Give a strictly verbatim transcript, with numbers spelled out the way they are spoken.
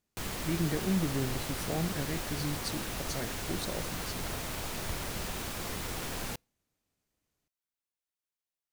Wegen der ungewöhnlichen Form erregte sie zu ihrer Zeit große Aufmerksamkeit.